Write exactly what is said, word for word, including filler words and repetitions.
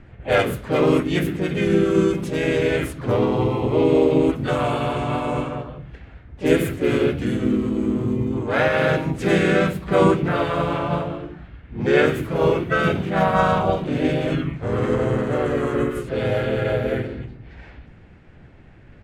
F code, if canoe, tif code na, tif canoe and tif code na, nif code na count imperfect.